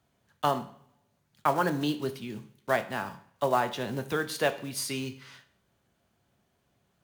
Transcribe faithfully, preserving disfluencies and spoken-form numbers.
Um, I want to meet with you right now, Elijah. And the third step we see